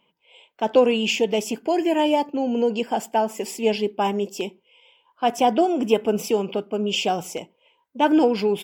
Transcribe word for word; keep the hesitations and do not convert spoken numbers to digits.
который еще до сих пор, вероятно, у многих остался в свежей памяти, хотя дом, где пансион тот помещался, давно уже